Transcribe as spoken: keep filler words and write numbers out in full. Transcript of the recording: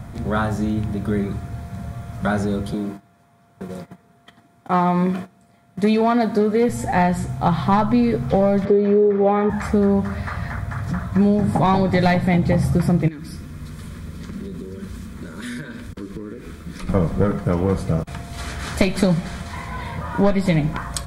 Razi, the great Razi Hakeem. Um, do you want to do this as a hobby, or do you want to move on with your life and just do something else? Oh, that, that was stop. Take two. What is your name?